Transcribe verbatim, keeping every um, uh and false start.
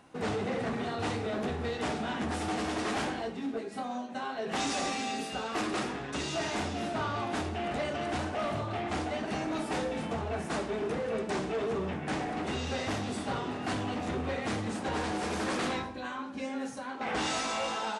Tienes alma.